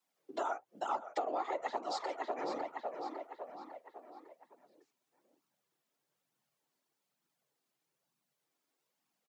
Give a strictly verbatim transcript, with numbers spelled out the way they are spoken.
ده ده أكتر واحد أخد أوسكار أخد أوسكار أخد أوسكار أخد أوسكار.